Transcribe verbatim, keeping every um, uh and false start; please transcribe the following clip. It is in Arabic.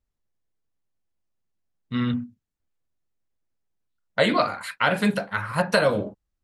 امم. ايوه، عارف انت، حتى لو